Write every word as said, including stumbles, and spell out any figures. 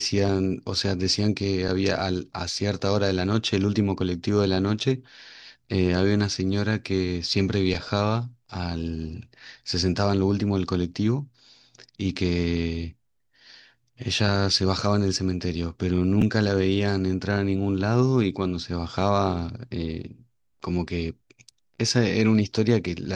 decían, o sea, decían que había al- a cierta hora de la noche, el último colectivo de la noche, eh, había una señora que siempre viajaba al, se sentaba en lo último del colectivo y que ella se bajaba en el cementerio, pero nunca la veían entrar a ningún lado y cuando se bajaba, eh, como que esa era una historia que la